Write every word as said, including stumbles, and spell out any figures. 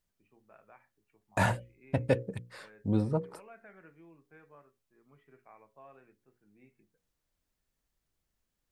تشوف بقى بحث، تشوف معرفش ايه. آه، ت- بالظبط. والله تعمل ريفيو البيبر، مشرف على طالب يتصل بيك.